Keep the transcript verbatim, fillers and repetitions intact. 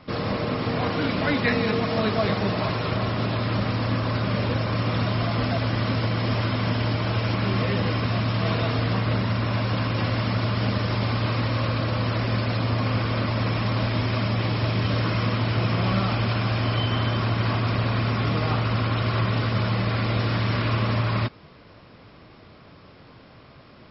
一点点往高一高以后跑。